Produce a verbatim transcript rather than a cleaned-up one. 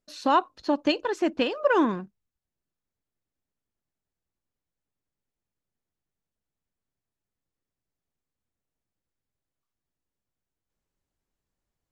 Só, só tem para setembro?